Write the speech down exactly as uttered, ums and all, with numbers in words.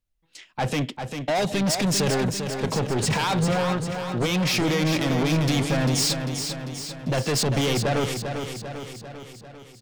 I think, I think all things considered, the Clippers have more wing shooting and wing defense, that this will be a better